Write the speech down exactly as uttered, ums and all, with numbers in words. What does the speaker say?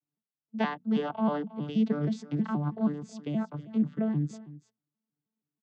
that we are all leaders in our own sphere of influence.